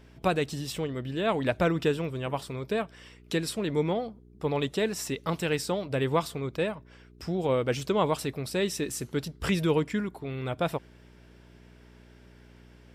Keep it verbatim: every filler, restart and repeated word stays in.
pas d'acquisition immobilière, où il n'a pas l'occasion de venir voir son notaire, quels sont les moments pendant lesquels c'est intéressant d'aller voir son notaire pour euh, bah justement avoir ses conseils, cette petite prise de recul qu'on n'a pas forcément.